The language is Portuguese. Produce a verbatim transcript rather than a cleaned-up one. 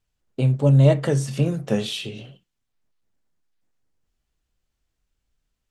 Em bonecas vintage.